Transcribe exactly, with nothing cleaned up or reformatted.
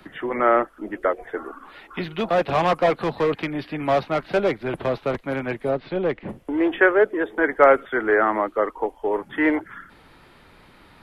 Չունը գիտակցելու։ Իսկ դուք այդ համակարգող խորհրդի նիստին մասնակցել եք, ձեր փաստարկները ներկայացրել եք։ Մինչև այդ ես ներկայացրել եմ համակարգող խորհրդին